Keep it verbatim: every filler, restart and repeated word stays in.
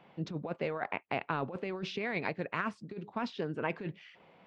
into what they were uh, what they were sharing. I could ask good questions, and I could